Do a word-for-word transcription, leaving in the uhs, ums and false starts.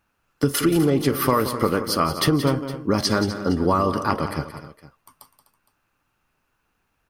The three major forest products are timber, rattan and wild abaca.